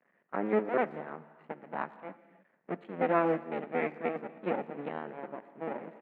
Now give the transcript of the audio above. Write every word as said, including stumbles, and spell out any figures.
"On your word now," said the doctor, which he had always made very grave appeal to the honor of upstairs.